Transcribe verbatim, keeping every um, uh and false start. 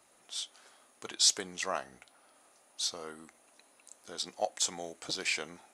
but it spins round. So there's an optimal position